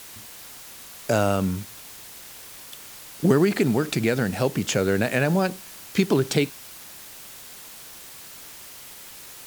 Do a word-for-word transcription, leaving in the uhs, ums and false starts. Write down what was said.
um, where we can work together and help each other. And I, and I want people to take